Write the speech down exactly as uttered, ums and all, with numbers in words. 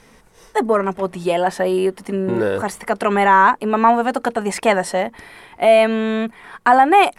Δεν μπορώ να πω ότι γέλασα ή ότι την ναι. ευχαριστήκα τρομερά. Η μαμά μου βέβαια το καταδιασκέδασε. Ε, αλλά ναι,